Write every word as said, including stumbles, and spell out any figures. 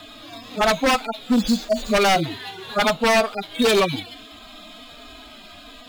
par rapport ak cursus scolaire bi par rapport ak Thielom